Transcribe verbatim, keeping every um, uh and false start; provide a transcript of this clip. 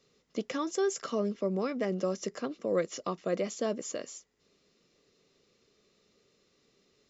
the Council is calling for more vendors to come forward to offer their services